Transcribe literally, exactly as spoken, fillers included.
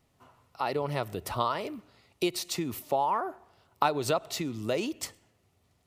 I don't have the time. It's too far. I was up too late.